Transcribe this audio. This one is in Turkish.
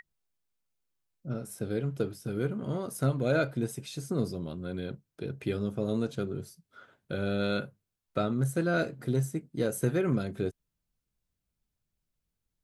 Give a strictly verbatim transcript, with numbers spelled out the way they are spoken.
Ha, severim tabii severim ama sen bayağı klasik işçisin o zaman. Hani pi- piyano falan da çalıyorsun. Ee, Ben mesela klasik ya severim ben klasik.